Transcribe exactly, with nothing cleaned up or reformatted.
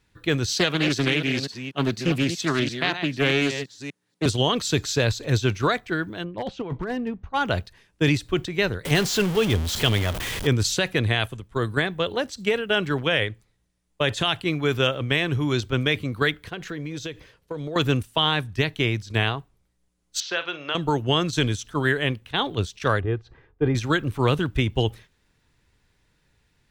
in the seventies and eighties on the T V series Happy Days. His long success as a director and also a brand new product that he's put together. Anson Williams coming up in the second half of the program, but let's get it underway by talking with a, a man who has been making great country music for more than five decades now. Seven number ones in his career and countless chart hits that he's written for other people.